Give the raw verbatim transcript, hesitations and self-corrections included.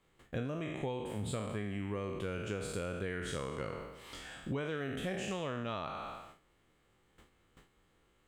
And let me quote from something you wrote uh, just a day or so ago. Whether intentional or not,